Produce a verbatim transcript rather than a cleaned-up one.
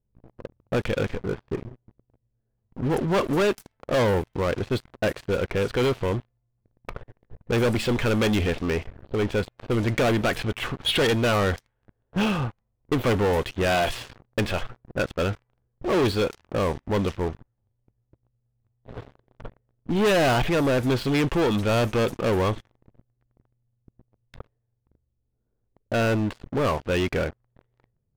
Okay, okay, let's see. What, what, where? Oh, right, let's just exit. Okay, let's go to the farm. Maybe there'll be some kind of menu here for me. Something to, something to guide me back to the tr straight and narrow. Info board, yes. Enter. That's better. Oh, is it? Oh, wonderful. Yeah, I think I might have missed something important there, but oh well. And, well, there you go.